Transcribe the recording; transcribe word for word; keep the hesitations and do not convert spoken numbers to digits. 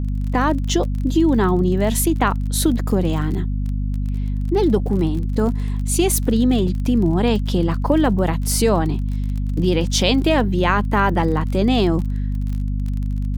taggio di una università sudcoreana. Nel documento si esprime il timore che la collaborazione, di recente avviata dall'Ateneo,